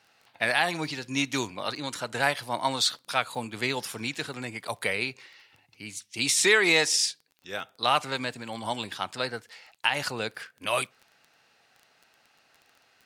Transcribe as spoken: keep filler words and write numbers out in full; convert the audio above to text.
En eigenlijk moet je dat niet doen. Maar als iemand gaat dreigen van anders ga ik gewoon de wereld vernietigen, dan denk ik, oké, okay, he's, he's serious. Ja. Laten we met hem in onderhandeling gaan. Terwijl dat eigenlijk nooit